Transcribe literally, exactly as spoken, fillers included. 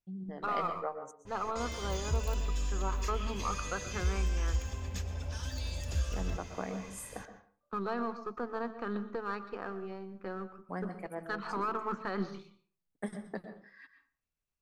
مقالب اه، رامز. لا وانا صغيرة برضو كنت بحفظهم اكتر كمان يعني. يلا كويس. والله مبسوطة ان انا اتكلمت معاكي اوي يعني، كمان كنت وانا كمان كان حوار مبسوطة. مسلي.